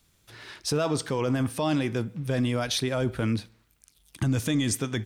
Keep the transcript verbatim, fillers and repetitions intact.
So that was cool. And then finally the venue actually opened. And the thing is that the